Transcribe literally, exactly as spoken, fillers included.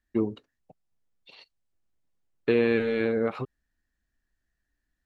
يوم. آه،